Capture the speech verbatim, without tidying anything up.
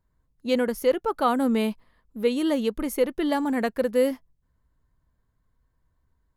என்னோட செருப்ப காணோமே, வெயில்ல எப்படி செருப்பில்லாம நடக்கறது?